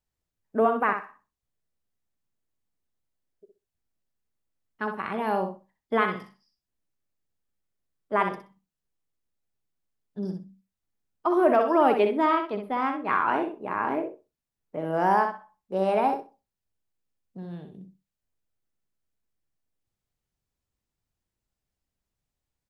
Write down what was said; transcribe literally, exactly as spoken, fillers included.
Đồ ăn vặt. Không phải đâu. Lành. Lành. Ừ. Ồ đúng rồi, chính xác, chính xác, giỏi, giỏi. Được, về đấy. Ừ.